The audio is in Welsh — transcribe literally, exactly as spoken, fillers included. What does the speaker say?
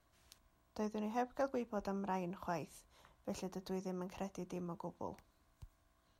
Doeddwn i heb gael gwybod am rain chwaith, felly dydw i ddim yn credu dim o gwbl.